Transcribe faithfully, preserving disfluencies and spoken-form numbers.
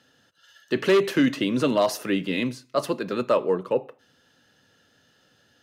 They played two teams and lost three games. That's what they did at that World Cup.